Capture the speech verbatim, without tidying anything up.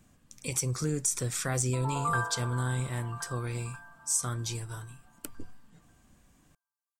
It includes the Frazioni of Gemini and Torre San Giovanni.